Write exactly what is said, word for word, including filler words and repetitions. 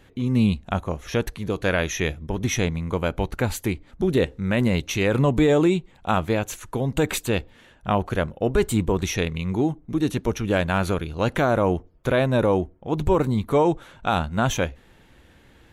Iný ako všetky doterajšie bodyshamingové podcasty bude menej čierno-biely a viac v kontexte. A okrem obetí bodyshamingu budete počuť aj názory lekárov, trénerov, odborníkov a naše.